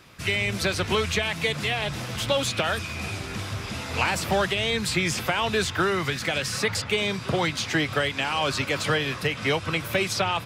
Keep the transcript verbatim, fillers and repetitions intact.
Games as a Blue Jacket, yeah, slow start. Last four games, he's found his groove. He's got a six-game point streak right now as he gets ready to take the opening faceoff